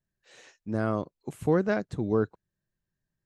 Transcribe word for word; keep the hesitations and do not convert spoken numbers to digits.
Now, for that to work